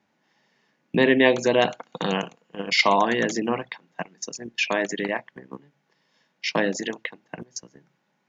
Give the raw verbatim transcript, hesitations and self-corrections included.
میریم یک ذره شاهای از اینا رو کمتر میسازیم. شای از زیر یک میمونه، شای از زیر کمتر میسازیم.